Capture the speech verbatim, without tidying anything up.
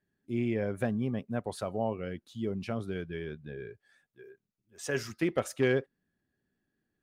et euh, Vanier maintenant pour savoir euh, qui a une chance de, de, de, de, de s'ajouter parce que